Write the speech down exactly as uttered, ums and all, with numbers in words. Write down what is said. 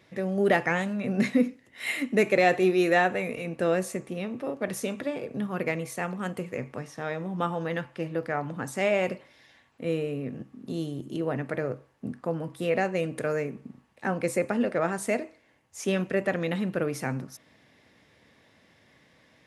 de un huracán de, de creatividad en, en todo ese tiempo, pero siempre nos organizamos antes de, pues sabemos más o menos qué es lo que vamos a hacer. eh, y, y bueno, pero como quiera, dentro de, aunque sepas lo que vas a hacer, siempre terminas improvisando.